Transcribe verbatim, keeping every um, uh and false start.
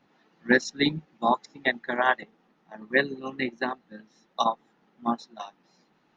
Wrestling, boxing and karate are well known examples of martial arts.